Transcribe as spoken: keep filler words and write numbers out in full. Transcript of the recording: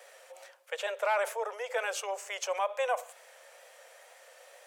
Fece entrare Formica nel suo ufficio, ma appena